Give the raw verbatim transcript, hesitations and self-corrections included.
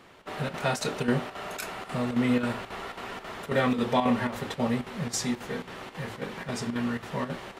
and it passed it through. Uh, let me uh, go down to the bottom half of twenty and see if it if it has a memory for it.